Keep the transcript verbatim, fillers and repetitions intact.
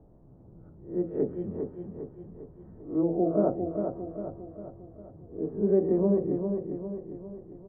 両方からすべての